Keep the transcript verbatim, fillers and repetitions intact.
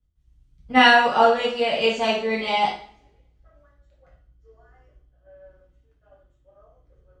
No, Olivia is a brunette.